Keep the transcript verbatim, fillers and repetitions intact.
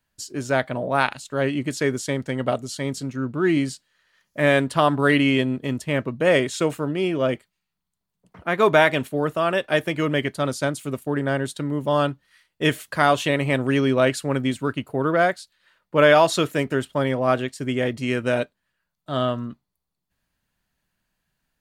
is that going to last, right? You could say the same thing about the Saints and Drew Brees and Tom Brady in, in Tampa Bay. So for me, like, I go back and forth on it. I think it would make a ton of sense for the 49ers to move on if Kyle Shanahan really likes one of these rookie quarterbacks. But I also think there's plenty of logic to the idea that um,